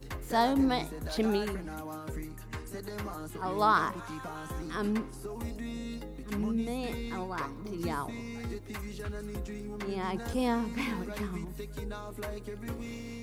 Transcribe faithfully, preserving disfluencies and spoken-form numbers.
so much to me, a lot. I'm, I meant a lot to y'all. Yeah, I care about y'all.